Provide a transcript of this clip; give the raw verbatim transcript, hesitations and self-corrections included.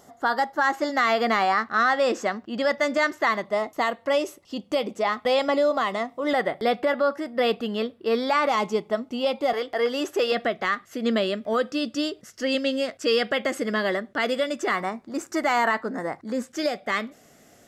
ഫഹദ് ഫാസിൽ നായകനായ ആവേശം ഇരുപത്തഞ്ചാം സ്ഥാനത്ത് സർപ്രൈസ് ഹിറ്റടിച്ച പ്രേമലുവുമാണ് ഉള്ളത്. ലെറ്റർ ബോക്സ് റേറ്റിംഗിൽ എല്ലാ രാജ്യത്തും തിയേറ്ററിൽ റിലീസ് ചെയ്യപ്പെട്ട സിനിമയും ഒ ടി ടി സ്ട്രീമിംഗ് ചെയ്യപ്പെട്ട സിനിമകളും പരിഗണിച്ചാണ് ലിസ്റ്റ് തയ്യാറാക്കുന്നത്. ലിസ്റ്റിലെത്താൻ